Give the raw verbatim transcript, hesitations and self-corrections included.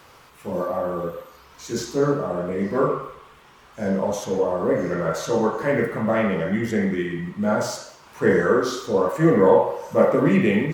for our sister, our neighbor, and also our regular Mass. So we're kind of combining. I'm using the Mass prayers for a funeral, but the readings